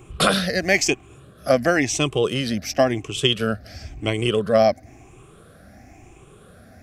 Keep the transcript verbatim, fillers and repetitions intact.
it makes it a very simple, easy starting procedure. Magneto drop.